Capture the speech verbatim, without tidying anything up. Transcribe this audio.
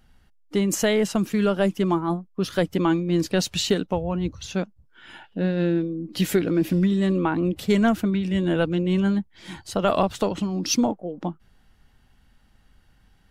Det er en sag, som fylder rigtig meget hos rigtig mange mennesker, specielt borgerne i Korsør. Øh, de føler med familien, mange kender familien eller veninderne, så der opstår sådan nogle små grupper.